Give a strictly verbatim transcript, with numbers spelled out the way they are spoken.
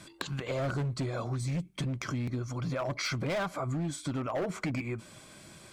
Während der Hussitenkriege wurde der Ort schwer verwüstet und aufgegeben.